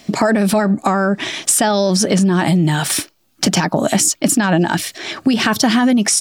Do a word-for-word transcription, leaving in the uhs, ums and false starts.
part of our ourselves is not enough to tackle this. It's not enough. We have to have an